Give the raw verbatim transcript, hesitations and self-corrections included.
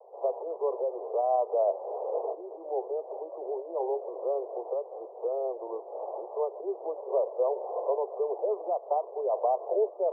está desorganizada, vive um momento muito ruim ao longo dos anos, com tantos escândalos, e com a desmotivação. Então nós precisamos resgatar Cuiabá, consertar